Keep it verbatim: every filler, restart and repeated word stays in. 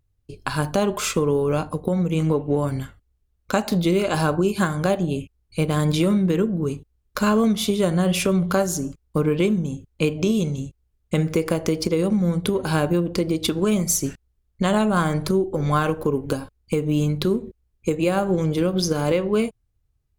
ahatarikushoorora okw'omuringo gwona. Katugire aha bw'ihanga rye, erangi y'omubiri gwe, kaaba omushaija narishi omukazi, orurimi, ediini, emiteekateekere y'omuntu aha by'obutegyeki bw'ensi, nari abantu omu arikuruga, ebintu ebyabungire obuzaare bwe